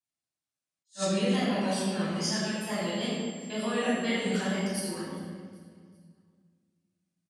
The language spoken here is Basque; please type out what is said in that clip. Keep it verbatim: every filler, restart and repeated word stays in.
Sobietar Batasuna desagertzean ere, egoerak berdin jarraitu zuen.